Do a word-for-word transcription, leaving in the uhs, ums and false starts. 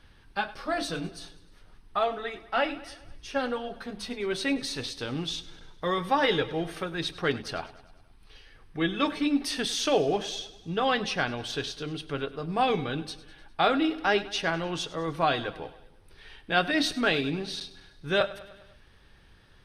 At present, only eight channel continuous ink systems are available for this printer. We're looking to source nine channel systems, but at the moment only eight channels are available. Now this means that